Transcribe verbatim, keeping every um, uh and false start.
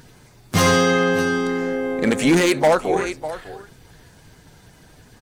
And if you hate Barkworth,